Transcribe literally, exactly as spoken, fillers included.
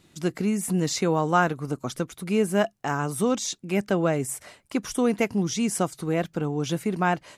Da crise nasceu ao largo da costa portuguesa a Azores Getaways, que apostou em tecnologia e software para hoje afirmar